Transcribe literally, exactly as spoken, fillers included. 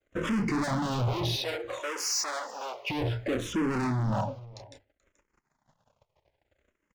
Plus que l'armée russe presse les Turcs souverainement.